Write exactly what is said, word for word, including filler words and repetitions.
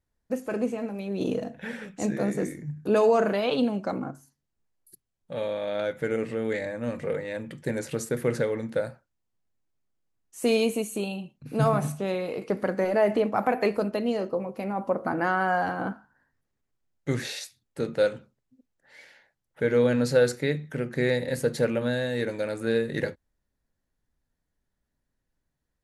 desperdiciando mi vida. Entonces Sí. lo borré y nunca más. Ay, pero re bueno, re bien. Tienes resto de fuerza de voluntad. Sí, sí, sí. No, es que, que perdera de tiempo. Aparte el contenido como que no aporta nada. Uf, total. Pero bueno, ¿sabes qué? Creo que esta charla me dieron ganas de ir a